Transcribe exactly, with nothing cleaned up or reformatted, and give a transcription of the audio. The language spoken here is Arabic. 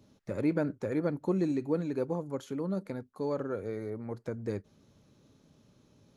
تقريبا تقريبا كل الاجوان اللي جابوها في برشلونة كانت كور آه، مرتدات.